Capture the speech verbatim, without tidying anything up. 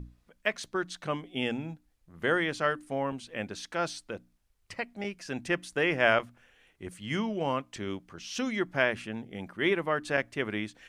experts come in various art forms and discuss the techniques and tips they have. If you want to pursue your passion in creative arts activities,